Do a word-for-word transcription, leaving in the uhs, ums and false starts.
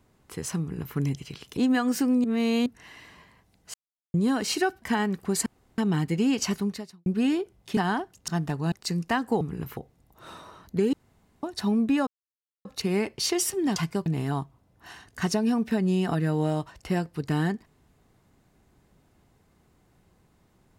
선물로 보내드릴게요. 이명숙님의 실업한 고삼 아들이 자동차 정비 기사 간다고 학증 따고 선물로 보. 내일 정비업체 실습 자격이네요. 가정 형편이 어려워 대학보단